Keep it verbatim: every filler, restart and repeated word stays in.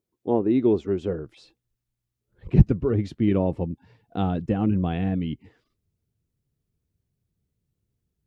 well, the Eagles reserves get the brake speed off them uh, down in Miami.